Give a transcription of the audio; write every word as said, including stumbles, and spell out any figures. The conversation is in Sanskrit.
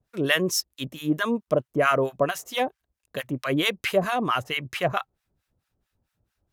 लेन्स् इतीदं प्रत्यारोपणस्य कतिपयेभ्यः मासेभ्यः